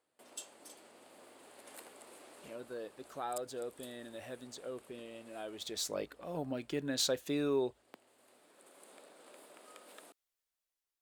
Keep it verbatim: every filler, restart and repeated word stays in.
you know, the, the clouds open and the heavens open, and I was just like, oh my goodness, I feel